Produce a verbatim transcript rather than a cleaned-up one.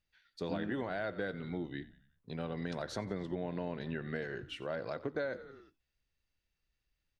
So like, mm-hmm. if you're gonna add that in the movie, you know what I mean? Like something's going on in your marriage, right? Like put that